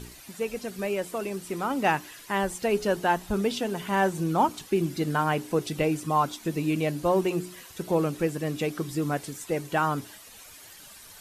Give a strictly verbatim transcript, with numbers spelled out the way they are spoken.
Executive Mayor Solly Msimanga has stated that permission has not been denied for today's march to the Union buildings to call on President Jacob Zuma to step down.